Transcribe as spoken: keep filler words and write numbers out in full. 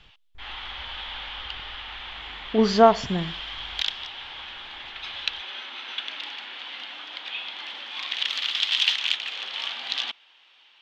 ужасная